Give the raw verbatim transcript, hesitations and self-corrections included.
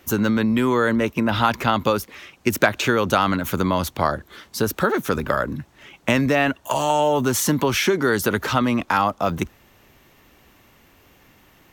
and the manure and making the hot compost, it's bacterial dominant for the most part. So it's perfect for the garden. And then all the simple sugars that are coming out of the